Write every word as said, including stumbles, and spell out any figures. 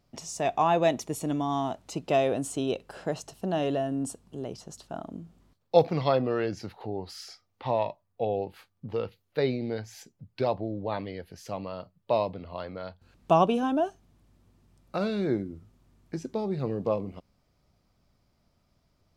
So I went to the cinema to go and see Christopher Nolan's latest film. Oppenheimer is, of course, part of the famous double whammy of the summer, Barbenheimer. Barbieheimer? Oh, is it Barbieheimer or Barbenheimer?